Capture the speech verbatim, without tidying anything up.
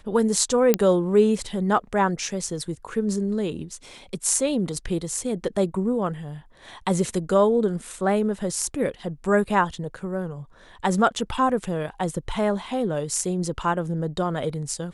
But when the Story Girl wreathed her nut-brown tresses with crimson leaves, it seemed, as Peter said, that they grew on her, as if the gold and flame of her spirit had broke out in a coronal, as much a part of her as the pale halo seems a part of the Madonna it encircles.